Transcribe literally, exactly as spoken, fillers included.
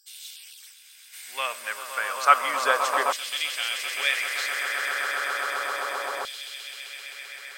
Love never fails. I've used that scripture many times at weddings.